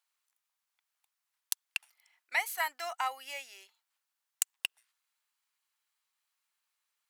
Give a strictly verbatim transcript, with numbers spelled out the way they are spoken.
Mensah do awu yeye.